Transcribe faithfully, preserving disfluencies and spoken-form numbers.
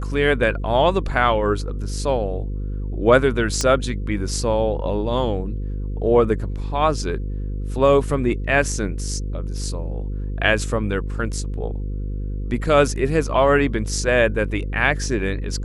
clear that all the powers of the soul, whether their subject be the soul alone or the composite, flow from the essence of the soul, as from their principle, because it has already been said that the accident is